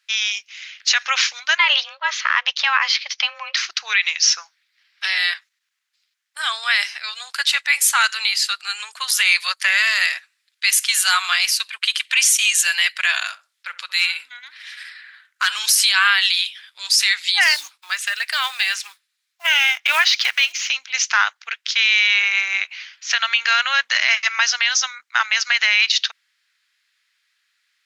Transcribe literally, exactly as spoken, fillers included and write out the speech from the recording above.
e te aprofunda na língua, sabe? Que eu acho que tu tem muito futuro nisso. É. Não, é. Eu nunca tinha pensado nisso. Eu nunca usei. Vou até pesquisar mais sobre o que que precisa, né? Pra, pra poder uhum. anunciar ali um serviço. É. Mas é legal mesmo. É, eu acho que é bem simples, tá? Porque, se eu não me engano, é mais ou menos a mesma ideia de tu